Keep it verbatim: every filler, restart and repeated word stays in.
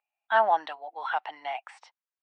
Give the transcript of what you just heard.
I wonder what will happen next.